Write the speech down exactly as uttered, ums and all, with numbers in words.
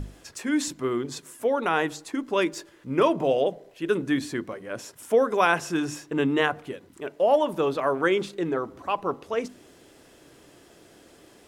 two spoons, four knives, two plates, no bowl. She doesn't do soup, I guess. Four glasses and a napkin. And all of those are arranged in their proper place.